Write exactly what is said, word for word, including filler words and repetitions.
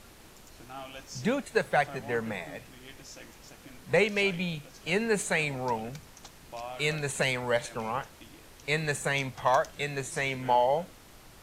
Due to the fact that they're mad, they may be in the same room, in the same restaurant, in the same park, in the same mall,